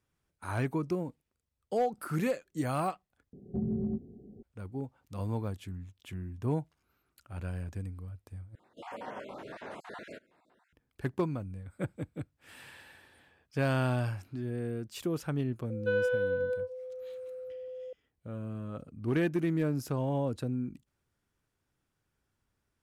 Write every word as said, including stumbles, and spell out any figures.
알고도 어 그래 야 라고 넘어가 줄 줄도 알아야 되는 것 같아요. 백 번 맞네요. 자, 이제 칠오삼일 번님 사연입니다. 어, 노래 들으면서 전